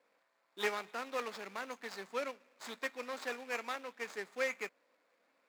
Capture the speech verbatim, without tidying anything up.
levantando a los hermanos que se fueron. Si usted conoce a algún hermano que se fue, que